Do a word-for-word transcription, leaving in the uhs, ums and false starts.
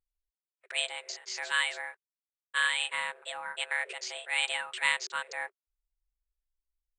Greetings, survivor. I am your emergency radio transponder.